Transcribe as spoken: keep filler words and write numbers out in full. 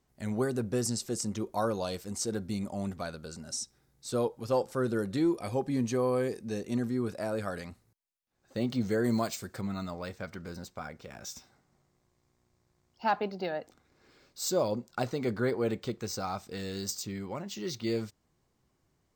and where the business fits into our life instead of being owned by the business. So without further ado, I hope you enjoy the interview with Allie Harding. Thank you very much for coming on the Life After Business podcast. Happy to do it. So I think a great way to kick this off is to, why don't you just give